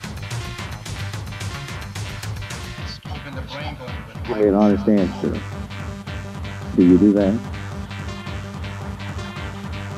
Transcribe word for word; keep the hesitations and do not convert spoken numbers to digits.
It's keeping the brain going. But I don't understand, sir. Do you do that?